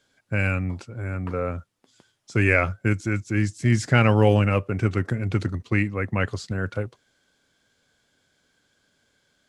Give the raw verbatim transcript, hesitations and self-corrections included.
and and uh, so yeah, it's it's he's he's kind of rolling up into the into the complete like Michael Snare type.